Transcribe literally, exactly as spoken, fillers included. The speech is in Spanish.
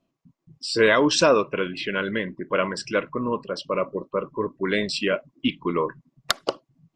Se ha usado tradicionalmente para mezclar con otras para aportar corpulencia y color.